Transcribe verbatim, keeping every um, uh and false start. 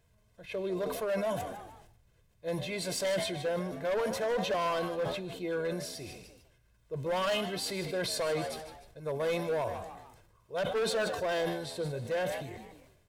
Or shall we look for another? And Jesus answered them, Go and tell John what you hear and see. The blind receive their sight, and the lame walk. Lepers are cleansed, and the deaf hear.